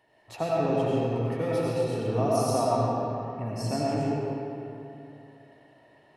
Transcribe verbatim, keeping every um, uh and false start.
Typology precursors to the last psalm in the central